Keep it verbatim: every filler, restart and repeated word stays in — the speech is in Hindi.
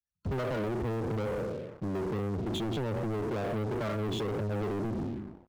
थोड़ा सा लेट हो लेकिन सिचुएशन ऐसी है कि आपने काम नहीं शेयर करना जरूरी